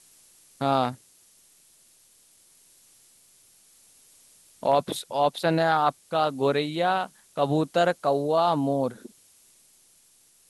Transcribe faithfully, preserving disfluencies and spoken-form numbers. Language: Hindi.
हाँ। ऑप्श ऑप्शन है आपका, गोरैया, कबूतर, कौवा, मोर।